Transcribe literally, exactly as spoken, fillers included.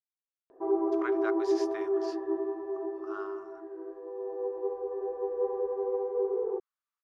para lidar com esses temas.